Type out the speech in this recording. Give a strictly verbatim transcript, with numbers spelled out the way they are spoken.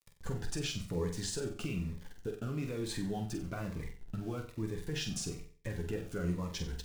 Competition for it is so keen that only those who want it badly and work with efficiency ever get very much of it.